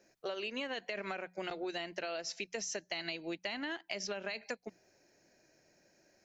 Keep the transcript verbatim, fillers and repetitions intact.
La línia de terme reconeguda entre les fites setena i vuitena és la recta comuna.